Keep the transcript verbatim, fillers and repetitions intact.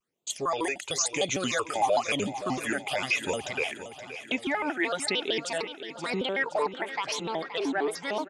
For a link to schedule your call and improve your cash flow today. If you're a real estate agent, lender, or professional in Roseville,